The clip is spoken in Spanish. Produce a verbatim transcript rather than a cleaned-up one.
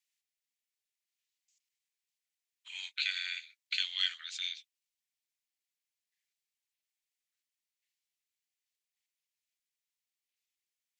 Ok, qué bueno, gracias.